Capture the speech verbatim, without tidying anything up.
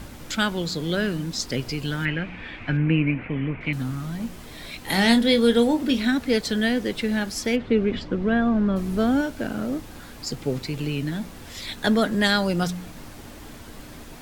Travels alone, stated Lila, a meaningful look in her eye. And we would all be happier to know that you have safely reached the realm of Virgo, supported Lena. But now we must